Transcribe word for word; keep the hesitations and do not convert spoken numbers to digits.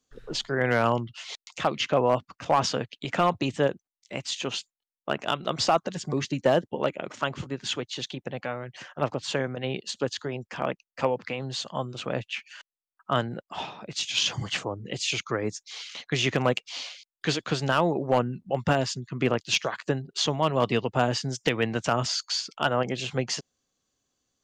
screwing around, couch co-op, classic. You can't beat it. It's just like I'm. I'm sad that it's mostly dead, but like thankfully the Switch is keeping it going, and I've got so many split screen co- co-op games on the Switch, and oh, it's just so much fun. It's just great because you can like. Because because now one one person can be like distracting someone while the other person's doing the tasks, and I think it just makes it